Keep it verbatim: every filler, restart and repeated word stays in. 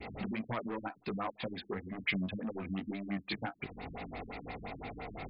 be quite relaxed about Facebook and technology being used to capture.